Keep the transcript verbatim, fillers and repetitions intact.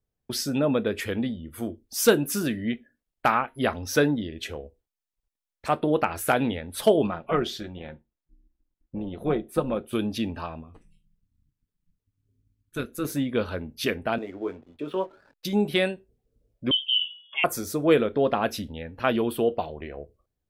不是那么的全力以赴，甚至于打养生野球，他多打三年，凑满二十年，你会这么尊敬他吗？这这是一个很简单的一个问题，就是说，今天如果他只是为了多打几年，他有所保留，